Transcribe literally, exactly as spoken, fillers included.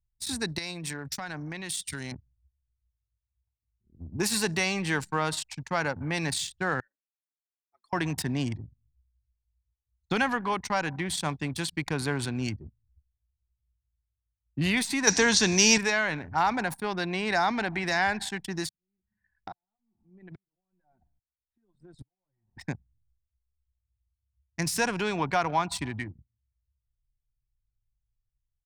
This is the danger of trying to ministry. This is a danger for us to try to minister according to need. Don't ever go try to do something just because there's a need. You see that there's a need there, and I'm going to fill the need. I'm going to be the answer to this. I'm going to be the one that fills this void. Instead of doing what God wants you to do.